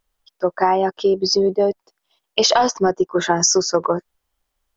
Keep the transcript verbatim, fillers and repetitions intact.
tokája képződött, és asztmatikusan szuszogott.